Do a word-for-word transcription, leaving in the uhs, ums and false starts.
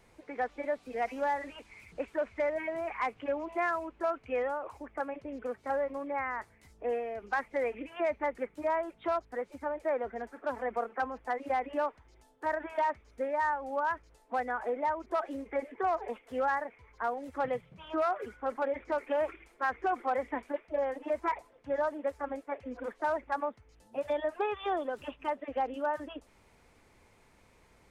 cero cero y Garibaldi. Esto se debe a que un auto quedó justamente incrustado en una eh, base de grieta que se ha hecho precisamente de lo que nosotros reportamos a diario, pérdidas de agua. Bueno, el auto intentó esquivar a un colectivo y fue por eso que pasó por esa especie de grieta y quedó directamente incrustado. Estamos en el medio de lo que es calle Garibaldi,